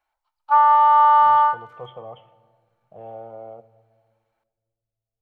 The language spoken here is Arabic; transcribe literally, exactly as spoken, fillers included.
تلتاشر عشرة. آه